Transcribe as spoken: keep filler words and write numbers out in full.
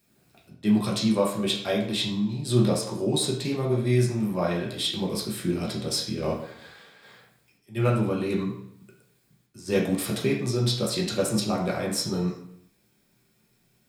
Demokratie war für mich eigentlich nie so das große Thema gewesen, weil ich immer das Gefühl hatte, dass wir in dem Land, wo wir leben, sehr gut vertreten sind, dass die Interessenslagen der Einzelnen